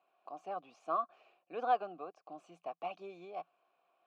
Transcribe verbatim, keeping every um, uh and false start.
Cancer du sein, le Dragon Boat consiste à pagayer